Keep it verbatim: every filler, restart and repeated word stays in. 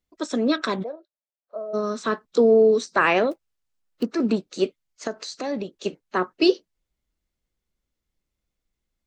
Pesennya kadang, eee, satu style itu dikit, satu style dikit, tapi